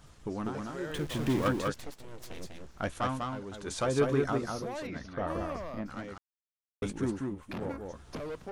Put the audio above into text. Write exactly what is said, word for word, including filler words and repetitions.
But when, when I took to do artistic painting, I found I was decidedly out of place in that crowd, and I withdrew from war.